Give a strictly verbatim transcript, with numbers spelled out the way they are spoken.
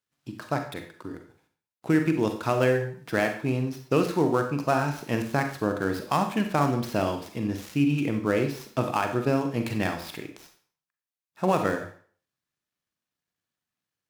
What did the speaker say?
eclectic group. Queer people of color, drag queens, those who were working class, and sex workers often found themselves in the seedy embrace of Iberville and Canal Streets. However,